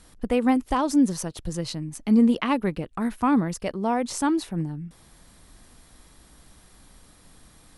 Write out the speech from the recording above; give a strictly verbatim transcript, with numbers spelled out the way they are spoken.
But they rent thousands of such positions, and in the aggregate, our farmers get large sums from them.